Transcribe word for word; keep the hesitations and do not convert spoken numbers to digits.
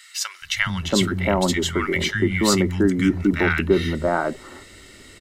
some of the challenges some of the for games too. So we want to make sure you see both the good and the bad.